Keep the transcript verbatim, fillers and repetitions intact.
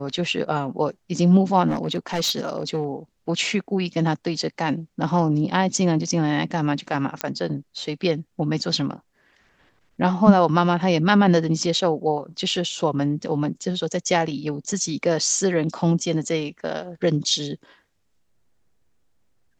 我就是啊、呃我已经 move on 了，我就开始了，我就不去故意跟他对着干，然后你爱进来就进来，爱干嘛就干嘛，反正随便，我没做什么。然后后来我妈妈她也慢慢的能接受我，就是锁门，我们就是说在家里有自己一个私人空间的这一个认知。